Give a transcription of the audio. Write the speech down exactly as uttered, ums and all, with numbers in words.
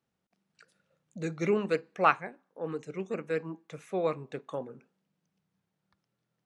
De grûn wurdt plagge om it rûger wurden tefoaren te kommen.